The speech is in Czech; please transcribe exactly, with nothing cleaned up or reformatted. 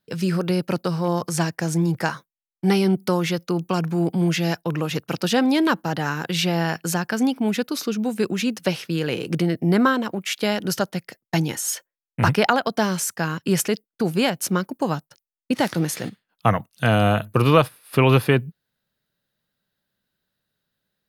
výhody pro toho zákazníka. Nejen to, že tu platbu může odložit, protože mně napadá, že zákazník může tu službu využít ve chvíli, kdy nemá na účtě dostatek peněz. Mhm. Pak je ale otázka, jestli tu věc má kupovat. Víte, jak to myslím? Ano, e, proto ta filozofie